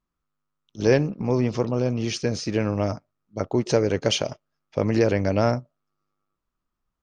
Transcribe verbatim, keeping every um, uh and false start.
Lehen modu informalean iristen ziren hona, bakoitza bere kasa, familiarengana...